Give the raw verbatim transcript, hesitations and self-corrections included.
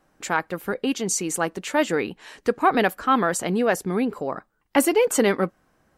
attractive for agencies like the Treasury, Department of Commerce, and U S Marine Corps. As an incident report